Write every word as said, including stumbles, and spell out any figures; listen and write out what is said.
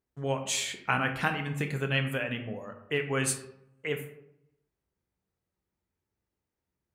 watch, and I can't even think of the name of it anymore. It was if